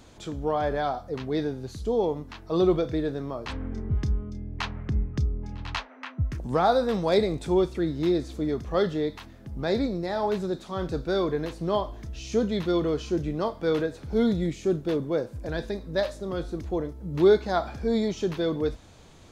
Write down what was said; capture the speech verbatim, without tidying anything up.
to ride out and weather the storm a little bit better than most. Rather than waiting two or three years for your project, maybe now is the time to build, and it's not should you build or should you not build, it's who you should build with. And I think that's the most important. Work out who you should build with.